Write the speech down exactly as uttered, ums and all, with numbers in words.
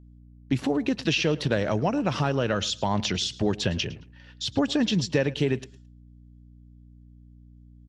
Before we get to the show today, I wanted to highlight our sponsor, SportsEngine. SportsEngine's dedicated